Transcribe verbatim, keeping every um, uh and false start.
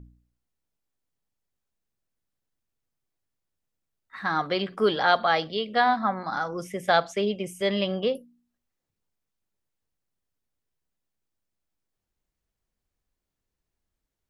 हाँ बिल्कुल, आप आइएगा, हम उस हिसाब से ही डिसीजन लेंगे।